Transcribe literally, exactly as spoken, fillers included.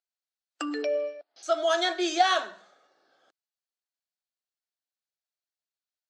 Semuanya diam.